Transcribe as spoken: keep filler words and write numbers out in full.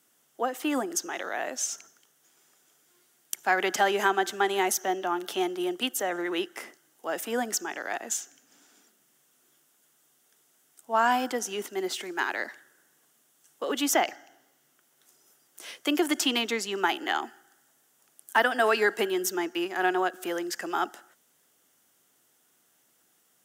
what feelings might arise? If I were to tell you how much money I spend on candy and pizza every week, what feelings might arise? Why does youth ministry matter? What would you say? Think of the teenagers you might know. I don't know what your opinions might be. I don't know what feelings come up.